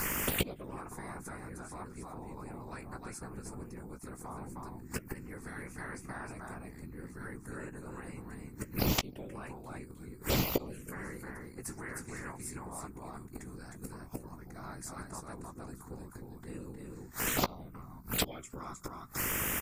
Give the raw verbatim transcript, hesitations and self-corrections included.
fans, fans, a lot of people, you know, like nothing to with your with your phone, and you're very, very charismatic, and you're very good in the rain. People like like you. It's very, very. It's rare to hear you know a lot of people do that with a whole lot of guys. So I thought that was really cool, cool to do. Um, to watch rock, rock.